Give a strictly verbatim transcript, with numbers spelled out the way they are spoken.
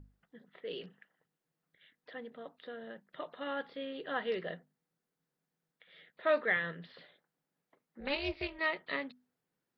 Let's see. Tiny Pop, uh, Pop Party. Oh, here we go. Programs. Amazing Night and